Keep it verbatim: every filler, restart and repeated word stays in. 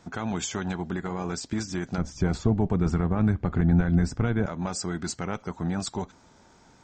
Каму сёння апублікавала спіс дзевятнаццаці асобаў, падазраваных па крымінальнай справе аб масавых беспарадках у Менску